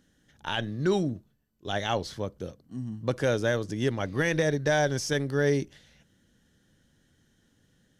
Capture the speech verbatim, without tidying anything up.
I knew like I was fucked up mm-hmm. because that was the year my granddaddy died in second grade.